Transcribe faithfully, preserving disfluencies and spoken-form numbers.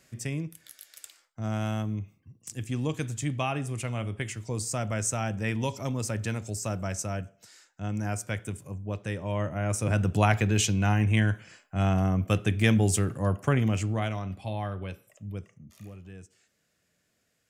eighteen. Um, if you look at the two bodies, which I'm going to have a picture close side by side, they look almost identical side by side. Um, the aspect of, of what they are. I also had the Black Edition nine here, um, but the gimbals are, are pretty much right on par with, with what it is.